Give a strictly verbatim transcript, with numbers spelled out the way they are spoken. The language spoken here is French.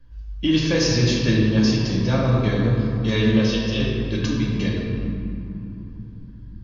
Il fait ses études à l'université d'Erlangen et à l'université de Tübingen.